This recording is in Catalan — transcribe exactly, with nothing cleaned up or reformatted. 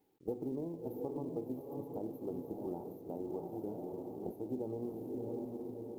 De primer es formen petits cristalls lenticulars d'aigua pura que seguidament